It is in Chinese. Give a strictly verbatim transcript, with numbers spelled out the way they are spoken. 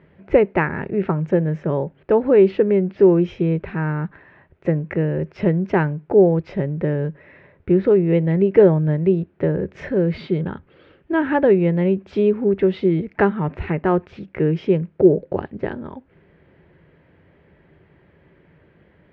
在打预防针的时候，都会顺便做一些他整个成长过程的，比如说语言能力、各种能力的测试嘛。那他的语言能力几乎就是刚好踩到及格线过关这样哦。